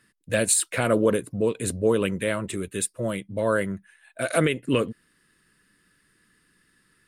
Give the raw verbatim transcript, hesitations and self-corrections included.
That's kind of what it bo- is boiling down to at this point, barring, I mean, look,